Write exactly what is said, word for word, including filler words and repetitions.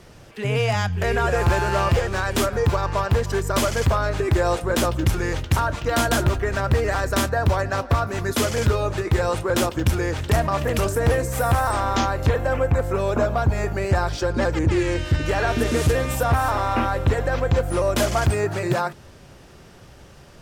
Play, I play. In the middle of the night when me go up on the streets and when me find the girls we love to play. Hot girl are looking at me eyes and them wine up on me. Miss when me love the girls we love to play. Them have me no say inside. Kill them with the flow, them I need me action every day. Girl I take it inside. Kill them with the flow, them I need me action.